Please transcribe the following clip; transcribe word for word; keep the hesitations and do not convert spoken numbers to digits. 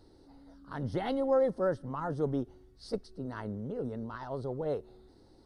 On January first, Mars will be sixty-nine million miles away.